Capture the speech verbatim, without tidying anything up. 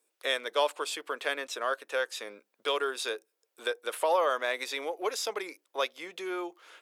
and the golf course superintendents and architects and builders that, that, that follow our magazine, what, what does somebody like you do